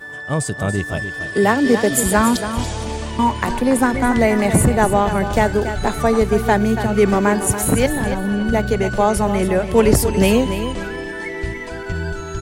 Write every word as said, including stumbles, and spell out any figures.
En ce temps des fêtes. L'Arme des Petits Anges à tous les enfants de la M R C d'avoir un cadeau. Parfois, il y a des familles qui ont des moments difficiles. Alors nous, la Québécoise, on est là pour les soutenir.